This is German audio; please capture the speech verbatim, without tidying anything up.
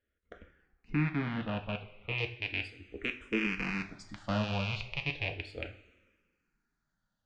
Kernel-Mitarbeiter verwirklicht dies und Produktfolgen damit, dass die Firewall nicht profitabel sei.